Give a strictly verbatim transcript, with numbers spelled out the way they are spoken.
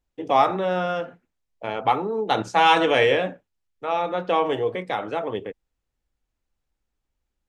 cái toán ờ, à, bắn đằng xa như vậy á, nó nó cho mình một cái cảm giác là mình phải